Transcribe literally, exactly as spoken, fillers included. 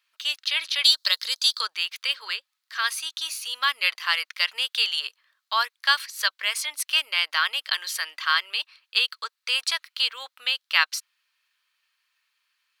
कि चिड़चिड़ी प्रकृति को देखते हुए खांसी की सीमा निर्धारित करने के लिए और कफ सप्रेसेंट्स के नैदानिक अनुसंधान में एक उत्तेजक के रूप में कैप्स